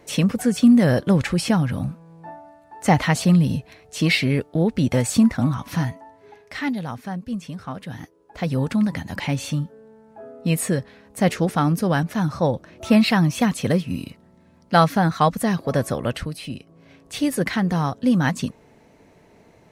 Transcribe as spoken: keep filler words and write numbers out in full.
情不自禁地露出笑容。在他心里，其实无比的心疼老范，看着老范病情好转，他由衷地感到开心。一次在厨房做完饭后，天上下起了雨，老范毫不在乎地走了出去，妻子看到立马紧